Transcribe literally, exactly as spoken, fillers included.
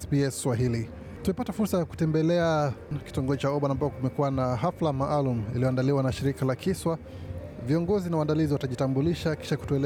S B S Swahili. Tumepata fursa ya kutembelea kitongoji cha Oban ambao kumekuwa na hafla maalum iliyoandaliwa na shirika la Kiswa. Viongozi na waandalizi watajitambulisha kisha kutueleza